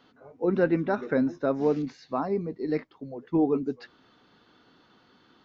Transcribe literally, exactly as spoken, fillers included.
Unter dem Dachfenster wurden zwei mit Elektromotoren betriebene